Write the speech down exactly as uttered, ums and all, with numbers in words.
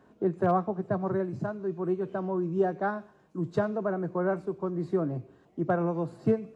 el trabajo que estamos realizando y por ello estamos hoy día acá luchando para mejorar sus condiciones. Y para los doscientos